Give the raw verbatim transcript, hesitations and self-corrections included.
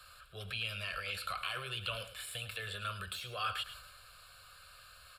will be in that race car. I really don't think there's a number two option.